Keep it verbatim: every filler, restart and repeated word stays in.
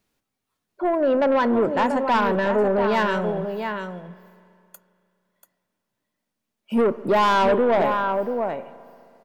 พรุ่งนี้เป็นวันหยุดราชการนะรู้หรือยังรู้หรือยังหยุดยาวด้วยยาวด้วย